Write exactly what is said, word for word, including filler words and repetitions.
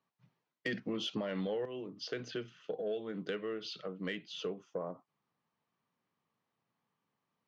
It was my moral incentive for all endeavors I've made so far.